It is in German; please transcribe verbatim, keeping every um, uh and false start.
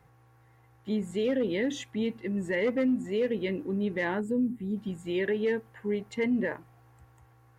Die Serie spielt im selben Serienuniversum wie die Serie "Pretender".